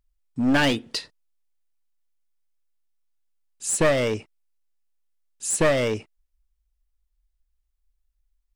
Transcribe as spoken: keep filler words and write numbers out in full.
night. Say, say.